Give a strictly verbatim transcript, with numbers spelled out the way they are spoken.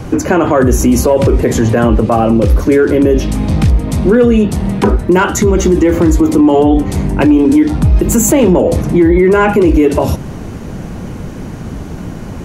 It's kind of hard to see, so I'll put pictures down at the bottom with clear image. Really not too much of a difference with the mold. I mean, you're, it's the same mold. You're, you're not going to get a